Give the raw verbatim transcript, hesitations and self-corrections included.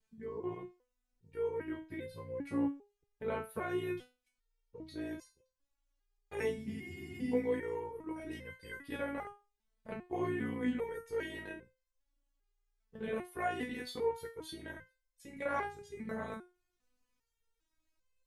Yo, yo, yo utilizo mucho el air fryer. Entonces, ahí pongo yo los aliños que yo quiera a- al pollo y lo meto ahí en el, en el air fryer y eso se cocina sin grasa, sin nada.